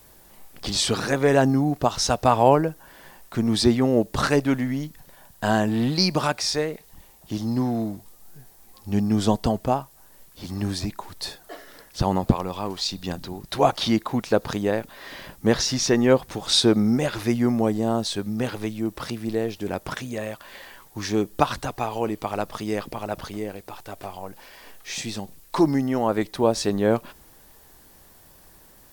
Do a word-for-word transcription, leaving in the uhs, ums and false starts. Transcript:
qu'il se révèle à nous par sa parole, que nous ayons auprès de lui un libre accès. Il nous, ne nous entend pas, il nous écoute. Ça, on en parlera aussi bientôt. Toi qui écoutes la prière, merci Seigneur pour ce merveilleux moyen, ce merveilleux privilège de la prière, où je, par ta parole et par la prière, par la prière et par ta parole, je suis en communion avec toi, Seigneur.